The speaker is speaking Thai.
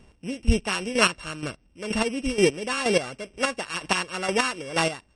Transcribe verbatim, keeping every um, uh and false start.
วิธีการที่นาทำอ่ะมันใช้วิธีอื่นไม่ได้เลยเหรอจะนอกจากการอาละวาดหรืออะไรอ่ะ